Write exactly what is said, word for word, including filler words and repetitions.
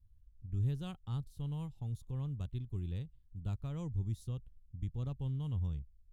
দুহেজাৰ আঠ চনৰ সংস্কৰণ বাতিল কৰিলে ডাকাৰৰ ভৱিষ্যত বিপদাপন্ন নহয়।